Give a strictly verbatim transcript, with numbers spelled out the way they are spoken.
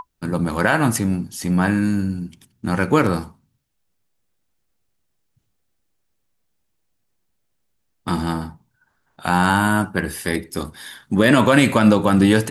Lo mejoraron, si, si mal no recuerdo. Ajá. Ah, perfecto. Bueno, Connie, cuando, cuando yo